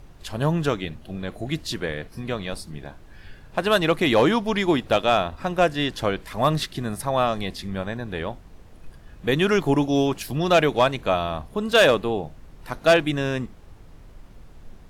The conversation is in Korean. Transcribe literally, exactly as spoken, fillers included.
전형적인 동네 고깃집의 풍경이었습니다. 하지만 이렇게 여유 부리고 있다가 한 가지 절 당황시키는 상황에 직면했는데요. 메뉴를 고르고 주문하려고 하니까 혼자여도 닭갈비는